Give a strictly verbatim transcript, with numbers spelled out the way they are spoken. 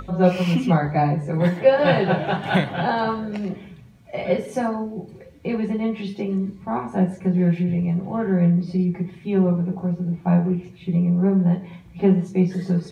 Thumbs up from the smart guy, so we're good. um, so it was an interesting process because we were shooting in order, and so you could feel over the course of the five weeks of shooting in Rome that because the space was so